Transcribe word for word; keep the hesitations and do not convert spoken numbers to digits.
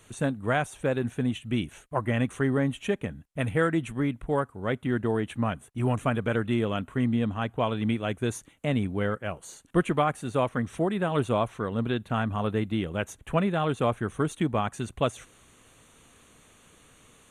percent grass-fed and finished beef, organic free-range chicken, and heritage breed pork right to your door each month. You won't find a better deal on premium, high-quality meat like this anywhere else. Butcher Box is offering forty dollars off for a limited-time holiday deal. That's twenty dollars off your first two boxes plus